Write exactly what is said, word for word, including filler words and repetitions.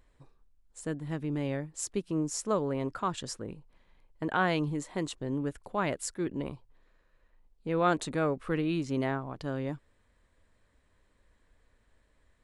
said the heavy mayor, speaking slowly and cautiously, and eyeing his henchman with quiet scrutiny. "You want to go pretty easy now, I tell you."